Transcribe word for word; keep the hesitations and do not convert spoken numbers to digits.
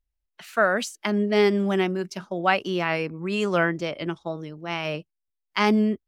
first. And then when I moved to Hawaii, I relearned it in a whole new way. And